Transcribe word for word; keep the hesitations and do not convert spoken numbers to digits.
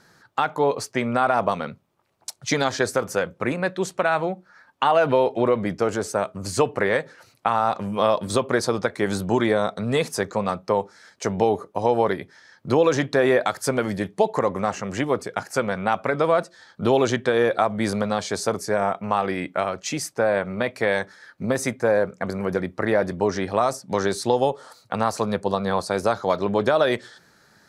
Ako s tým narábame? Či naše srdce príjme tú správu, alebo urobí to, že sa vzoprie a vzoprie sa do takej vzbury a nechce konať to, čo Boh hovorí. Dôležité je, ak chceme vidieť pokrok v našom živote a chceme napredovať, dôležité je, aby sme naše srdcia mali čisté, mäkké, mäsité, aby sme vedeli prijať Boží hlas, Božie slovo a následne podľa neho sa aj zachovať. Lebo ďalej